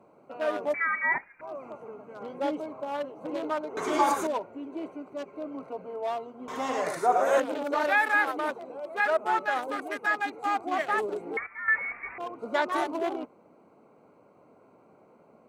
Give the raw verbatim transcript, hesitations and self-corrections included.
pięćdziesiąt lat temu to było, ale nie teraz. Teraz! Teraz! Co się dalej powie?